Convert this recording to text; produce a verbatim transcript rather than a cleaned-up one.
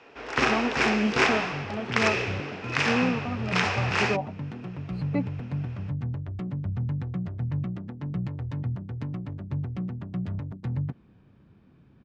なんかめっちゃ話が全然わからなくなったけど、スペック